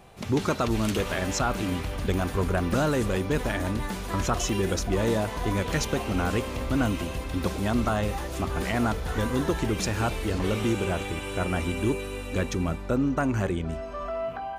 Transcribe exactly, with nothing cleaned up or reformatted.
Buka tabungan B T N saat ini dengan program Balai by B T N, transaksi bebas biaya hingga cashback menarik menanti untuk nyantai, makan enak, dan untuk hidup sehat yang lebih berarti. Karena hidup gak cuma tentang hari ini.